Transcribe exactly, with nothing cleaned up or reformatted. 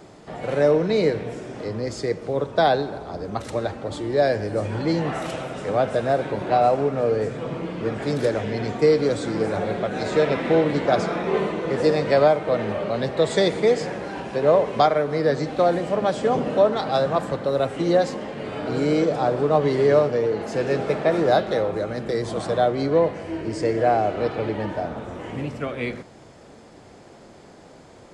Reunir en ese portal, además con las posibilidades de los links que va a tener con cada uno de, de, en fin, de los ministerios y de las reparticiones públicas que tienen que ver con, con estos ejes, pero va a reunir allí toda la información con además fotografías y algunos videos de excelente calidad, que obviamente eso será vivo y seguirá retroalimentando. Ministro, eh...